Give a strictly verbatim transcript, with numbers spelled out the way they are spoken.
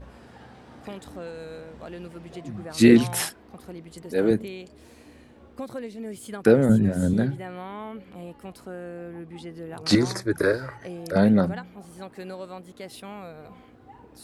contre e, le nouveau budget du gouvernement, Cilt. contre les budgets Evet. d'austérité, contre le génocide en Değil mi Palestine aussi yani? évidemment et contre e, le budget de l'armement Cilt bir de. et et Aynen. voilà, en se disant que nos revendications, heu